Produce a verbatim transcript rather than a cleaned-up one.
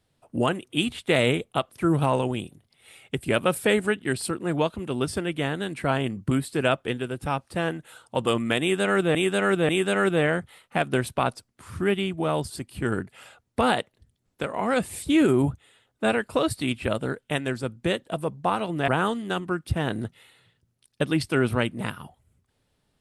one each day up through Halloween. If you have a favorite, you're certainly welcome to listen again and try and boost it up into the top ten, although many that are there, many that are there, many that are there have their spots pretty well secured. But there are a few that are close to each other, and there's a bit of a bottleneck around number ten, at least there is right now.